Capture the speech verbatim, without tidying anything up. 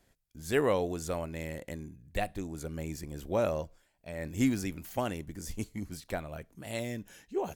Zero was on there, and that dude was amazing as well. And he was even funny because he was kind of like, man, you are